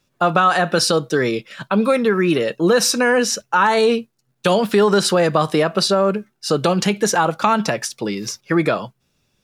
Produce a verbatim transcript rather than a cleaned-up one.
about episode three. I'm going to read it. Listeners, I don't feel this way about the episode, so don't take this out of context, please. Here we go.